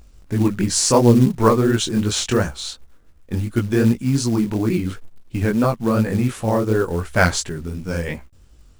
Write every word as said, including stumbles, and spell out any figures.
They would be sullen brothers in distress, and he could then easily believe he had not run any farther or faster than they.